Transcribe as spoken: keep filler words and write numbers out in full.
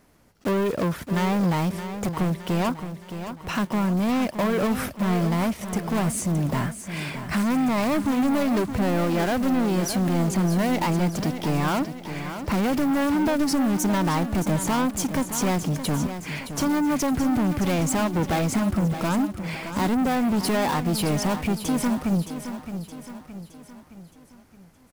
All of My Life 듣고 올게요. 박원의 All of My Life 듣고 왔습니다. 강한나의 볼륨을 높여요. 여러분을 위해 준비한 선물 알려드릴게요. 반려동물 한바구음 울지마 마이패드에서 치카치약 이 종, 천연 화장품 봉프레에서 모바일 상품권, 아름다운 비주얼 아비주에서 뷰티 상품